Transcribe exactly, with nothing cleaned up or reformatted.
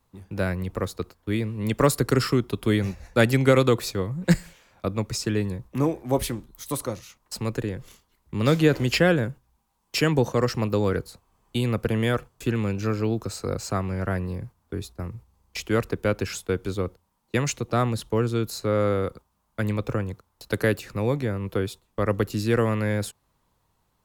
Да, не просто Татуин. Не просто крышуют Татуин. Один городок всего. Одно поселение. Ну, в общем, что скажешь? Смотри. Многие отмечали, чем был хорош «Мандалорец». И, например, фильмы Джорджа Лукаса самые ранние. То есть там четвертый, пятый, шестой эпизод. Тем, что там используется аниматроник. Это такая технология, ну то есть роботизированные